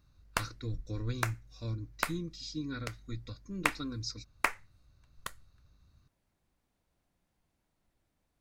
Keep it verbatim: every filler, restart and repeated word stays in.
ах дүү гурвын хооронд тийм гэхийн аргагүй дотн дулаан амьсгал